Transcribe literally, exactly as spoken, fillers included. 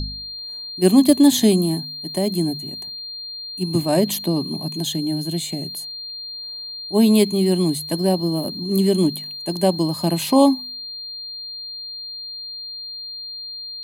Вернуть отношения – это один ответ. И бывает, что ну, отношения возвращаются. Ой, нет, не вернусь. Тогда было не вернуть. Тогда было хорошо.